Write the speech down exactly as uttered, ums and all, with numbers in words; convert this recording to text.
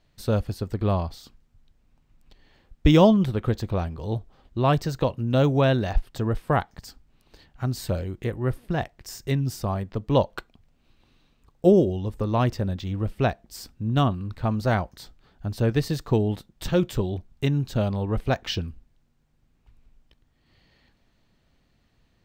surface of the glass. Beyond the critical angle, light has got nowhere left to refract, and so it reflects inside the block. All of the light energy reflects, none comes out, and so this is called total internal reflection.